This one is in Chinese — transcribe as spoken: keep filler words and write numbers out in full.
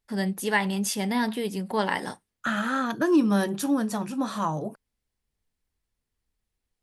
可能几百年前那样就已经过来了。啊，那你们中文讲这么好，我